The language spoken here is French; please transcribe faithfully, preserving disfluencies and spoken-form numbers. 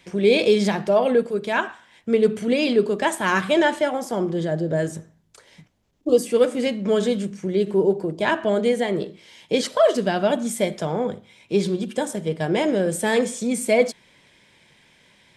poulet et j'adore le coca, mais le poulet et le coca, ça n'a rien à faire ensemble déjà de base. Je me suis refusée de manger du poulet co- au coca pendant des années. Et je crois que je devais avoir dix-sept ans. Et je me dis, putain, ça fait quand même euh, cinq, six, sept.